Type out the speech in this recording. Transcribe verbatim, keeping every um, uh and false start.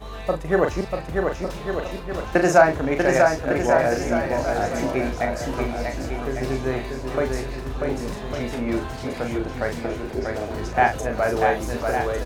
Love to hear what you love to hear what you love to hear what you hear what the design from H I S, the design from H I S, two eighty X, two eighty X. This is a quite quite G P U, especially with the price point is at. And by the way, and by the way.